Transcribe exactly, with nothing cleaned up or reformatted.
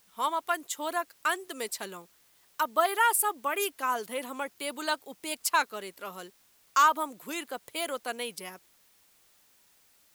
हम अपन छोरक अन्तमे छलहुँ आ बयरासभ बड़ीकाल धरि हमर टेबुलक उपेक्षा करैत रहल। आब हम घुरि कऽ फेर ओतऽ नहि जायब।